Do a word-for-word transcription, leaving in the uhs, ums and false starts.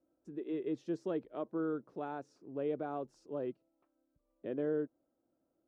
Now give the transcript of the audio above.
it's just like upper class layabouts, like, and they're